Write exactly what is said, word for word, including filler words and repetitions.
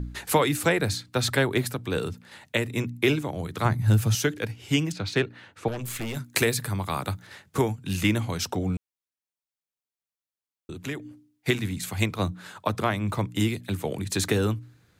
For i fredags, der skrev Ekstra Bladet, at en elleve-årig dreng havde forsøgt at hænge sig selv foran flere klassekammerater på Lindehøjskolen. Blev heldigvis forhindret, og drengen kom ikke alvorligt til skade.